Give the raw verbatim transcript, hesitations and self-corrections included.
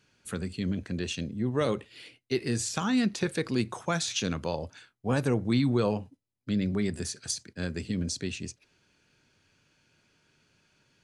for the Human Condition, you wrote, "It is scientifically questionable whether we will," meaning we, the, uh, the human species,